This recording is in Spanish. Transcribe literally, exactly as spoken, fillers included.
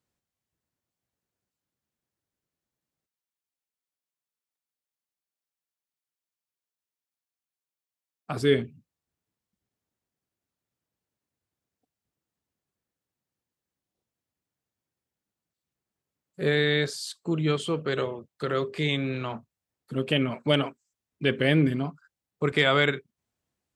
Así. Es curioso, pero creo que no. Creo que no. Bueno, depende, ¿no? Porque, a ver,